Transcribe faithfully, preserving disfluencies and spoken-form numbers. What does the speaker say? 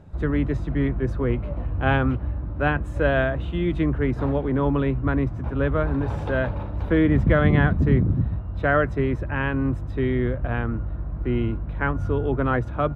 to redistribute this week. Um, that's a huge increase on what we normally manage to deliver, and this uh, food is going out to charities and to um, the council organised hubs